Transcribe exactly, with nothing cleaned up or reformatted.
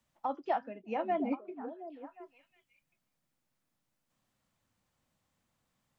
अब क्या कर दिया मैंने?